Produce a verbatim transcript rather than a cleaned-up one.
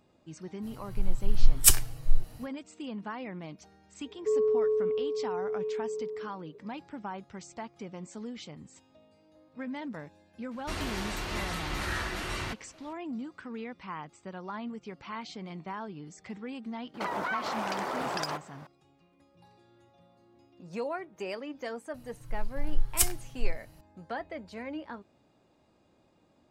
within the organization. When it's the environment, seeking support from H R or trusted colleague might provide perspective and solutions. Remember, your well-being is paramount. Exploring new career paths that align with your passion and values could reignite your professional enthusiasm. Your daily dose of discovery ends here, but the journey of